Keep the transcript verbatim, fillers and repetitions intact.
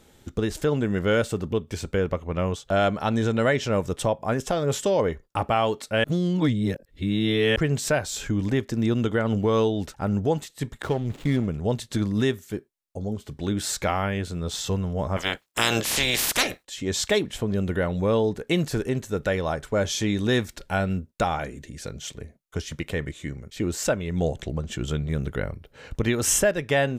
but it's filmed in reverse, so the blood disappears back up her nose. Um, and there's a narration over the top, and it's telling a story about a yeah, princess who lived in the underground world and wanted to become human, wanted to live amongst the blue skies and the sun and what have you. And she escaped. She escaped from the underground world into, into the daylight, where she lived and died, essentially, because she became a human. She was semi-immortal when she was in the underground. But it was said again